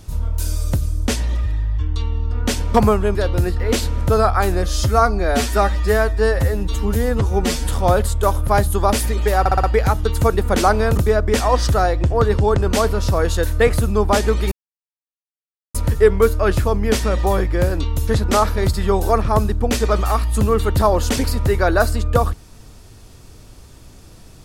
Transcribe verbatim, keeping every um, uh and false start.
Common Rim bin nicht ich, sondern eine Schlange, sagt der, der in Turin rumtrollt. Doch weißt du was, die B R B Updates von dir verlangen? B R B aussteigen ohne hohende Mäuserscheuche. Denkst du nur, weil du gegen ihr müsst euch von mir verbeugen. Schlechte Nachricht, die Joron haben die Punkte beim acht zu null vertauscht. Pixie, Digga, lass dich doch